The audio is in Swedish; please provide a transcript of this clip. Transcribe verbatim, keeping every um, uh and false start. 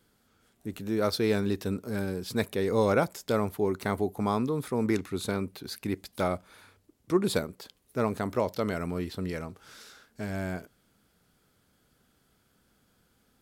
Vilket alltså är en liten eh, snäcka i örat där de får, kan få kommandon från bildproducent, skripta, producent. Där de kan prata med dem och liksom ge dem. Eh,